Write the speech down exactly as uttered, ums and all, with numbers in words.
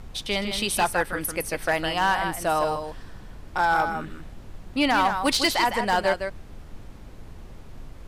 She, she suffered from schizophrenia, and so, um, you know, which just adds another